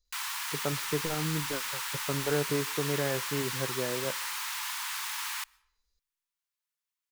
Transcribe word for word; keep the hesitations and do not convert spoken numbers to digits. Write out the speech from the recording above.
तो कम से कम दस पंद्रह पेज तो मेरा ऐसे ही भर जाएगा।